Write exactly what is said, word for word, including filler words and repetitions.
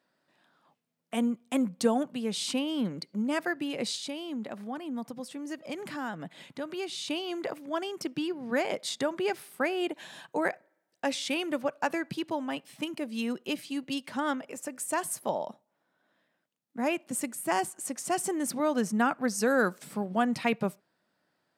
And and don't be ashamed. Never be ashamed of wanting multiple streams of income. Don't be ashamed of wanting to be rich. Don't be afraid or ashamed of what other people might think of you if you become successful. Right? The success success in this world is not reserved for one type of